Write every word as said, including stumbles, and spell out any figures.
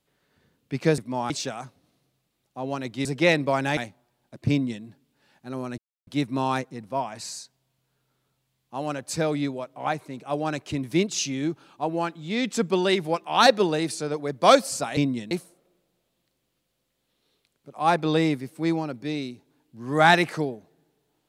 Because of my nature, I want to give, again, by nature, my opinion, and I want to give my advice. I want to tell you what I think. I want to convince you. I want you to believe what I believe so that we're both safe. But I believe if we want to be radical